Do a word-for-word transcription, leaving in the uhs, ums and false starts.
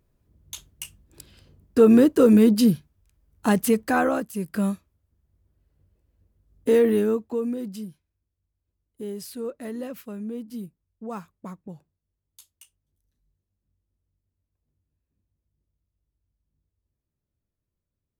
tòmátò méjì àti kárọ́ọ̀tì kan, èrè oko méjì, èso ẹlẹ́fọ̀ọ́ méjì wà papọ̀.